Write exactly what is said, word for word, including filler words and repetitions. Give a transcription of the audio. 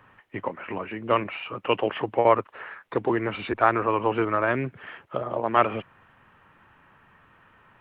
I com és lògic, doncs, tot el suport que puguin necessitar nosaltres els hi donarem. A la Mar